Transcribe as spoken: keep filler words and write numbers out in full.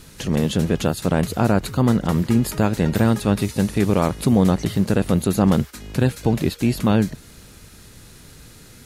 Zum Manager Wirtschaftsvereins Arad kommen am Dienstag, den dreiundzwanzigsten Februar, zum monatlichen Treffen zusammen. Treffpunkt ist diesmal